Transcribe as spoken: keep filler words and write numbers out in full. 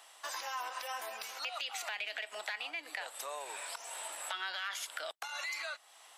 May tips pa rin ka kalipong taninan ka. Pangagas ka.